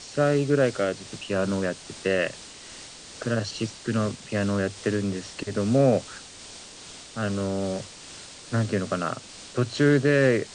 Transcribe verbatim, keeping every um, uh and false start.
さいぐらいからずっとピアノをやってて、クラシックのピアノをやってるんですけども、あのなんていうのかな、途中で